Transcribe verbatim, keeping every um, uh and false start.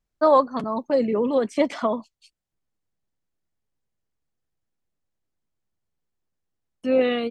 那我可能会流落街头。对，